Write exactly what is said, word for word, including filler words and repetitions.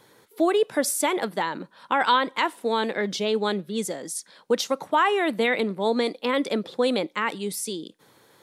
forty percent of them are on F one or J one visas, which require their enrollment and employment at U C.